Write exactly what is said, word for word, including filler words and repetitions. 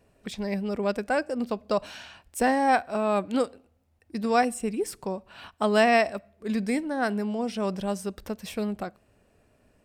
починає ігнорувати, так? Ну, тобто, це, е, ну, відбувається різко, але людина не може одразу запитати, що не так.